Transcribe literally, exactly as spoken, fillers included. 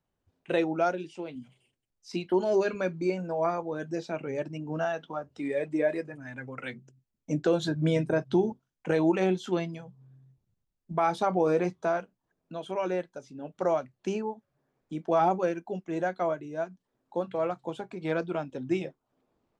regular el sueño. Si tú no duermes bien, no vas a poder desarrollar ninguna de tus actividades diarias de manera correcta. Entonces, mientras tú regules el sueño, vas a poder estar no solo alerta, sino proactivo y vas a poder cumplir a cabalidad con todas las cosas que quieras durante el día.